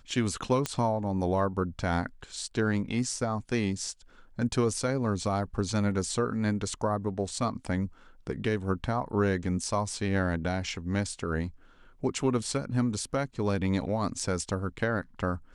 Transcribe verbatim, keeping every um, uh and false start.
She was close-hauled on the larboard tack, steering east-southeast, and to a sailor's eye presented a certain indescribable something that gave her taut rig and saucier a dash of mystery, which would have set him to speculating at once as to her character,